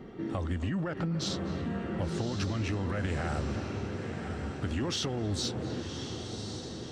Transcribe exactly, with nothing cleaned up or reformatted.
I'll give you weapons, or forge ones you already have. With your souls,